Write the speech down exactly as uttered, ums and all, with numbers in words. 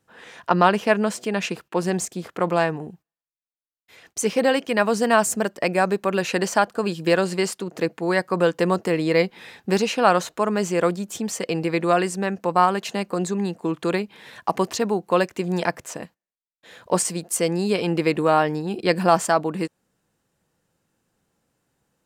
a malichernosti našich pozemských problémů. Psychedeliky navozená smrt ega by podle šedesátkových věrozvěstů tripů, jako byl Timothy Leary, vyřešila rozpor mezi rodícím se individualismem poválečné konzumní kultury a potřebou kolektivní akce. Osvícení je individuální, jak hlásá buddhismus.